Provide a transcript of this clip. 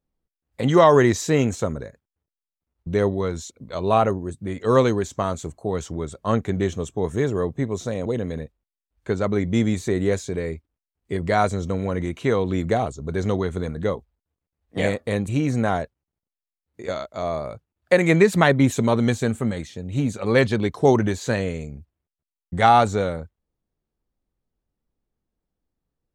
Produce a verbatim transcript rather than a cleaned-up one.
And you're already seeing some of that. There was a lot of, re- the early response, of course, was unconditional support for Israel. People saying, wait a minute, because I believe Bibi said yesterday, if Gazans don't want to get killed, leave Gaza, but there's nowhere for them to go. Yeah. And, and he's not, uh, uh, and again, this might be some other misinformation. He's allegedly quoted as saying, Gaza